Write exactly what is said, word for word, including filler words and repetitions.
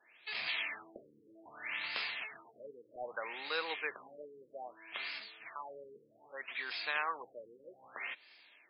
Maybe added a little bit more of that higher, edgier sound with that light.